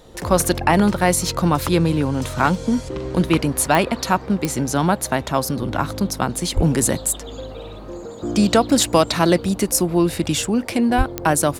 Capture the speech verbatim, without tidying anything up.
kostet einunddreißig Komma vier Millionen Franken und wird in zwei Etappen bis im Sommer zweitausendachtundzwanzig umgesetzt. Die Doppelsporthalle bietet sowohl für die Schulkinder als auch